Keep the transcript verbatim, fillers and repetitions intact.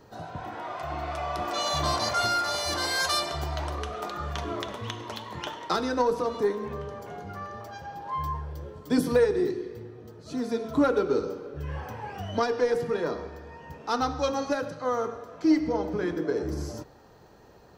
And you know something? This lady, she's incredible. My bass player. And I'm gonna let her keep on playing the bass.